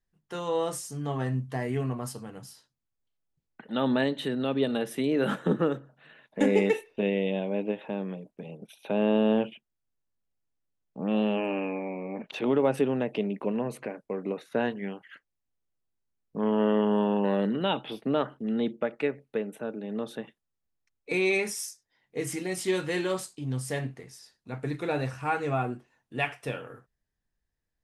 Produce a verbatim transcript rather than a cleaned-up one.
noventa y uno más o menos. No manches, no había nacido. Este, a ver, déjame pensar. Mm, seguro va a ser una que ni conozca por los años. Mm, no, pues no, ni para qué pensarle, no sé. Es El silencio de los inocentes, la película de Hannibal Lecter.